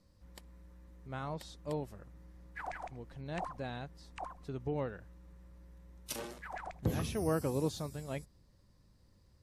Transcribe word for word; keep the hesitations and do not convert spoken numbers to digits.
mouse over. We'll connect that to the border. And that should work a little something like